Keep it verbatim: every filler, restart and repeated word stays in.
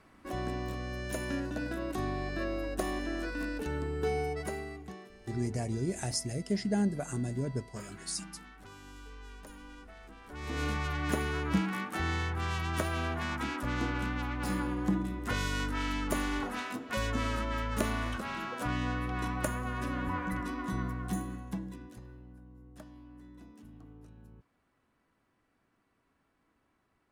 نیروی دریایی اسلحه کشیدند و عملیات به پایان رسید.